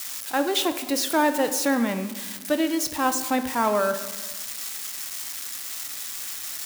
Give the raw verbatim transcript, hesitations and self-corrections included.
I wish I could describe that sermon, but it is past my power.